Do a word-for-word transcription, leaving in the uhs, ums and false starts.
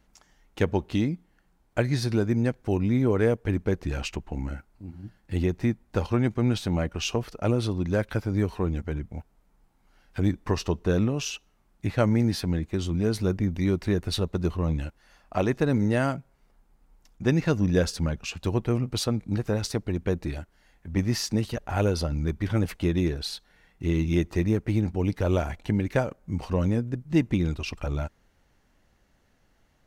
Και από εκεί άρχισε δηλαδή μια πολύ ωραία περιπέτεια, ας το πούμε. Mm-hmm. Ε, γιατί τα χρόνια που ήμουν στη Microsoft άλλαζα δουλειά κάθε δύο χρόνια περίπου. Δηλαδή προς το τέλος είχα μείνει σε μερικές δουλειές, δηλαδή δύο, τρία, τέσσερα, πέντε χρόνια. Αλλά ήταν μια... Δεν είχα δουλειά στη Microsoft. Εγώ το έβλεπα σαν μια τεράστια περιπέτεια. Επειδή συνέχεια άλλαζαν, υπήρχαν ευκαιρίες. Η εταιρεία πήγαινε πολύ καλά και μερικά χρόνια δεν πήγαινε τόσο καλά.